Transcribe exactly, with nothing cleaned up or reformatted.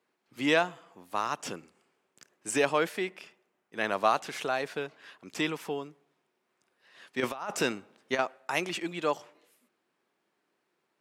Wir warten sehr häufig in einer Warteschleife am Telefon. Wir warten ja eigentlich irgendwie doch